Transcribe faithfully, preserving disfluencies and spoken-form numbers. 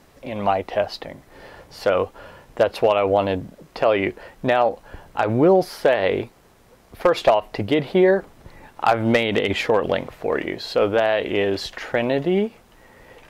in my testing. So that's what I wanted to tell you. Now, I will say, first off, to get here, I've made a short link for you. So that is Trinity